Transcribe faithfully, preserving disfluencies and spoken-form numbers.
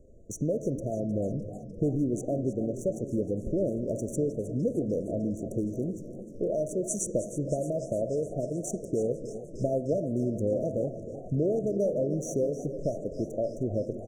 Smoking Time men, who he was under the necessity of employing as a sort of middleman on these occasions, were also suspected by my father of having secured, by one means or other, more than their own shares of profit which ought to have